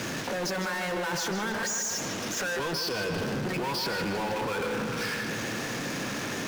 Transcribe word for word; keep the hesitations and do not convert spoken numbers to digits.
Those are my last remarks. For well said. Well said. Well put.